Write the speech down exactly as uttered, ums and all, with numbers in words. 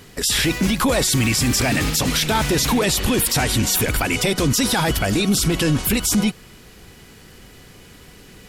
Es schicken die Q S-Minis ins Rennen. Zum Start des Q S-Prüfzeichens für Qualität und Sicherheit bei Lebensmitteln flitzen die